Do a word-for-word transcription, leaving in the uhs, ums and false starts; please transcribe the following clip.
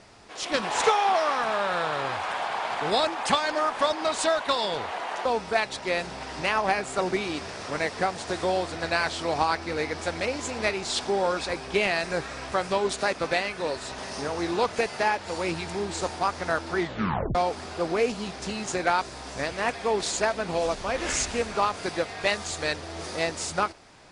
Can score! One-timer from the circle. Ovechkin now has the lead when it comes to goals in the National Hockey League. It's amazing that he scores again from those type of angles. You know, we looked at that, the way he moves the puck in our preview. So the way he tees it up, and that goes seven hole. It might have skimmed off the defenseman and snuck